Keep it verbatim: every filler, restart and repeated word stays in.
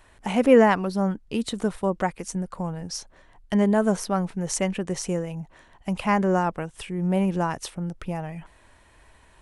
A heavy lamp was on each of the four brackets in the corners, and another swung from the centre of the ceiling and candelabra threw many lights from the piano.